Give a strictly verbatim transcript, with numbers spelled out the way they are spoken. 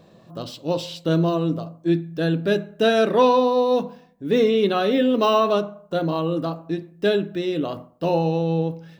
Tas ostemalda ütel Pettero, viina ilma võttemalda ütel Pilato.